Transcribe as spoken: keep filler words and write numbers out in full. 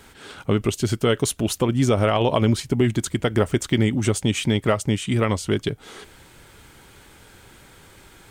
aby prostě si to jako spousta lidí zahrálo a nemusí to být vždycky tak graficky nejúžasnější, nejkrásnější hra na světě.